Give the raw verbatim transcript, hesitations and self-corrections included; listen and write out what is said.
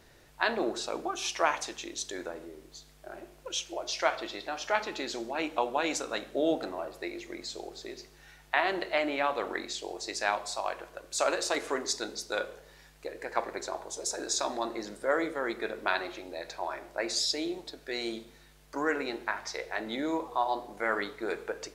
And also, what strategies do they use? Right? What, what strategies? Now, strategies are, way, are ways that they organise these resources and any other resources outside of them. So let's say, for instance, that, get a couple of examples. Let's say that someone is very, very good at managing their time. They seem to be brilliant at it, and you aren't very good. But to